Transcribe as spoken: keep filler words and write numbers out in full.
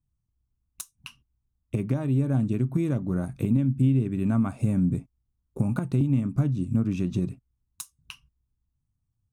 Egaari y'erangi erikwiragura eine emipiira ebiri n'amahembe kwonka teine mpagi n'orujegyere.